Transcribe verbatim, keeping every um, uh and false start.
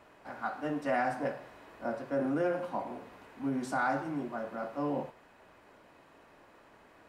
หัดเล่นแจ๊สเนี่ยจะเป็นเรื่องของมือซ้ายที่มีไวบราโต